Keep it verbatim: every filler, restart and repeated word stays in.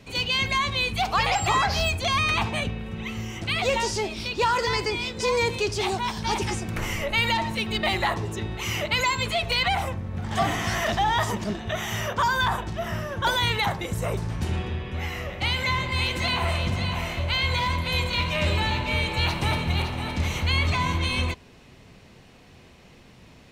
Evlenmeyecek, Anne, evlenmeyecek. Yetişin, yardım edin. Cinnet geçiriyor. Hadi kızım. Evlenmeyecek değil mi? Evlenmeyecek. Evlenmeyecek değil mi? Tamam. Tamam. Allah, Allah evlenmeyecek. Evlenmeyecek. Evlenmeyecek, evlenmeyecek.